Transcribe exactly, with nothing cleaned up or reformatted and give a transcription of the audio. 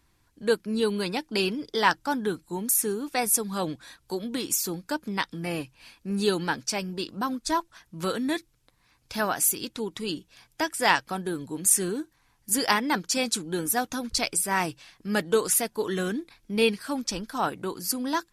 Được nhiều người nhắc đến là con đường gốm sứ ven sông Hồng cũng bị xuống cấp nặng nề, nhiều mảng tranh bị bong tróc, vỡ nứt. Theo họa sĩ Thu Thủy, tác giả con đường gốm sứ, dự án nằm trên trục đường giao thông chạy dài, mật độ xe cộ lớn nên không tránh khỏi độ rung lắc